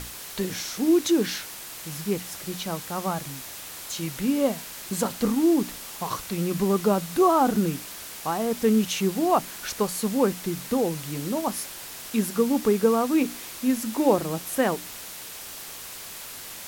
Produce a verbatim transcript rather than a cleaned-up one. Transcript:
«Ты шутишь?» — зверь вскричал коварный. «Тебе за труд? Ах ты неблагодарный! А это ничего, что свой ты долгий нос из глупой головы, из горла цел